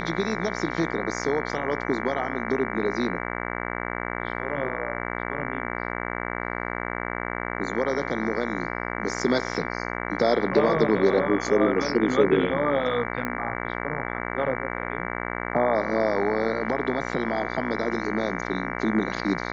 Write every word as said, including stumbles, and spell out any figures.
جديد نفس الفكره، بس هو بصراحه الواد كزبره عامل دور ابن لذينه. كزبره كزبره مين؟ كزبره ده كان مغني بس مثل، انت عارف الجماعه دول ما بيربوش ولا مشهورين شويه. الواد اللي هو كان مع كزبره وحنجره ده تقريبا. اه اه وبرضه مثل مع محمد عادل امام في الفيلم الاخير.